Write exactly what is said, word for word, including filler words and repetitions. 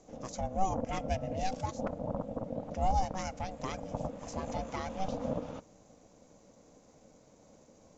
absorbió grandes viviendas, todo de más de treinta años, hasta treinta años.